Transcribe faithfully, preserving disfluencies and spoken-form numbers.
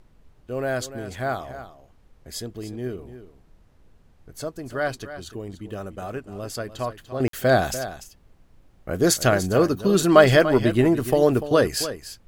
Don't ask me how. I simply knew that something drastic was going to be done about it unless I talked plenty fast. By this time, though, the clues in my head were beginning to fall into place.